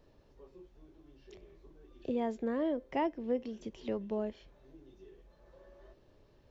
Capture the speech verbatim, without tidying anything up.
я знаю как выглядит любовь